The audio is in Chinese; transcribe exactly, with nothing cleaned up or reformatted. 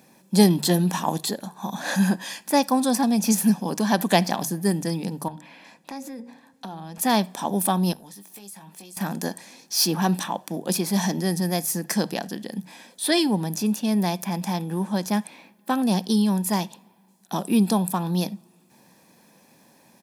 认真跑者、哦、在工作上面其实我都还不敢讲我是认真员工，但是呃，在跑步方面我是非常非常的喜欢跑步，而且是很认真在吃课表的人。所以我们今天来谈谈如何将芳疗应用在呃运动方面。